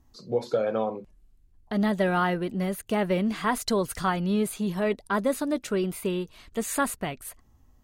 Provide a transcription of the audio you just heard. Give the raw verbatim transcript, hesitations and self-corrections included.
what's going on. Another eyewitness, Kevin, has told Sky News he heard others on the train say the suspects